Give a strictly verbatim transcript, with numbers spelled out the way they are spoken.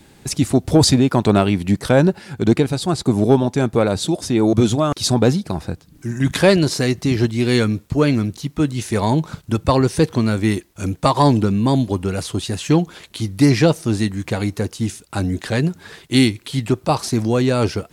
Est-ce qu'il faut procéder quand on arrive d'Ukraine? De quelle façon est-ce que vous remontez un peu à la source et aux besoins qui sont basiques en fait? L'Ukraine, ça a été, je dirais, un point un petit peu différent de par le fait qu'on avait un parent d'un membre de l'association qui déjà faisait du caritatif en Ukraine et qui, de par ses voyages